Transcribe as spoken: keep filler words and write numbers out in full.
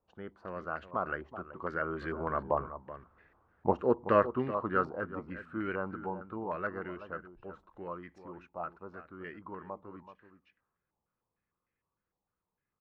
népszavazást már le is tudtuk az előző hónapban. Most ott tartunk, hogy az eddigi főrendbontó, a legerősebb posztkoalíciós párt vezetője Igor Matovics